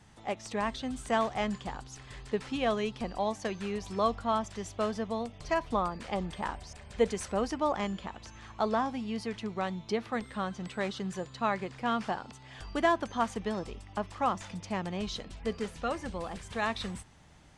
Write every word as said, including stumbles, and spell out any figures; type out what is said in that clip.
extraction cell end caps. The P L E can also use low-cost disposable Teflon end caps. The disposable end caps allow the user to run different concentrations of target compounds without the possibility of cross-contamination. The disposable extraction